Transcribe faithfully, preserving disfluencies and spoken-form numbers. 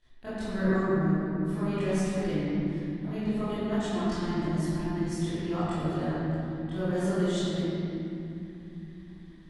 Up to her own room, before he dressed for dinner, having devoted much more time than as Prime Minister he ought to have done to a resolution